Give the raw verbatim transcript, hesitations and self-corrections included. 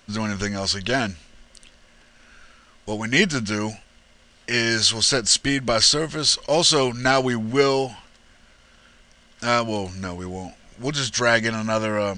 do anything else again. What we need to do is we'll set speed by surface. Also, now we will, uh, well, no, we won't. We'll just drag in another uh,